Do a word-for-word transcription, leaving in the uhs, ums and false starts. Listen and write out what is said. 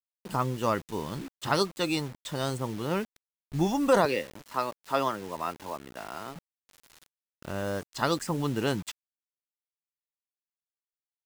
강조할 뿐 자극적인 천연 성분을 무분별하게 사, 사용하는 경우가 많다고 합니다. 에, 자극 성분들은